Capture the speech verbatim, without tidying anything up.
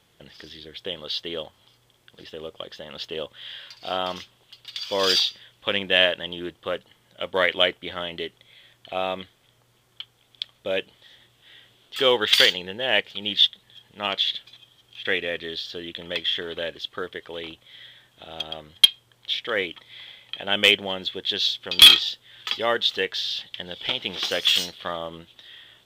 because these are stainless steel. At least they look like stainless steel. Um, as far as putting that, and then you would put a bright light behind it. Um, but to go over straightening the neck, you need notched straight edges so you can make sure that it's perfectly um, straight. And I made ones with just from these yardsticks in the painting section from